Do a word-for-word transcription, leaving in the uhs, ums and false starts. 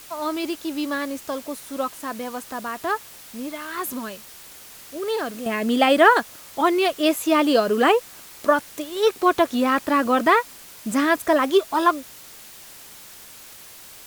अमेरिकी विमानस्थलको सुरक्षा व्यवस्थाबाट निराश भएँ। उनीहरूले हामीलाई र अन्य एसियालीहरूलाई प्रत्येक पटक यात्रा गर्दा जाँचका लागि अलग